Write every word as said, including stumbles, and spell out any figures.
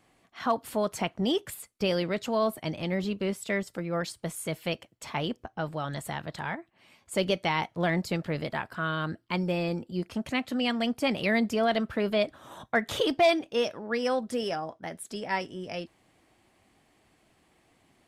helpful techniques, daily rituals, and energy boosters for your specific type of wellness avatar. So get that, learn to improve it dot com. And then you can connect with me on LinkedIn, Erin Diehl at Improve It, or Keeping It Real Deal. That's D I E A.